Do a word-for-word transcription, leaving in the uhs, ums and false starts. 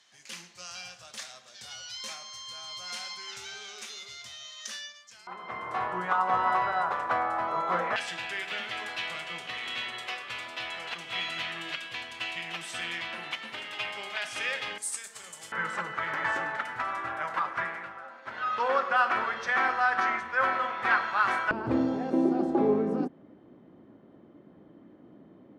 Punhalada, não conhece o terreno quando o rio, quando o rio, rio seco, como é seco, sertão. Meu sorriso é uma pena, toda noite ela diz pra eu não me afastar.